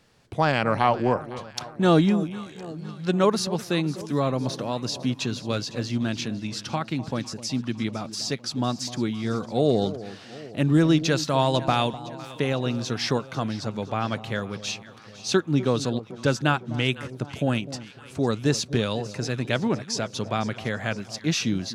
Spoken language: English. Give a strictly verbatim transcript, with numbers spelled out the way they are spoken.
plan or how it worked. No, you. The noticeable thing throughout almost all the speeches was, as you mentioned, these talking points that seemed to be about six months to a year old, and really just all about failings or shortcomings of Obamacare, which certainly goes does not make the point for this bill, because I think everyone accepts Obamacare had its issues.